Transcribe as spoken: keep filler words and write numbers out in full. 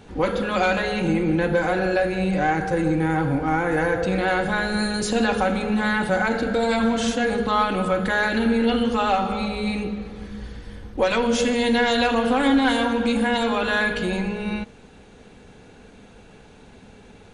واتل عليهم نبأ الذي آتيناه آياتنا فانسلخ منها فأتبعه الشيطان فكان من الغاوين ولو شئنا لرفعناه بها ولكن